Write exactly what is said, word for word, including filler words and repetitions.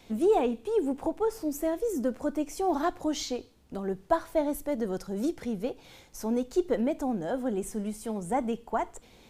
V I P vous propose son service de protection rapprochée. Dans le parfait respect de votre vie privée, son équipe met en œuvre les solutions adéquates